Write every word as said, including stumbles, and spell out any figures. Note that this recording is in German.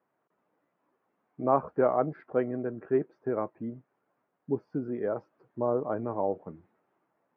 Nach der anstrengenden Krebstherapie musste sie erst mal eine rauchen.